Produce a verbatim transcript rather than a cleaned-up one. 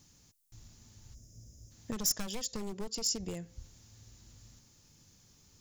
расскажи что нибудь о себе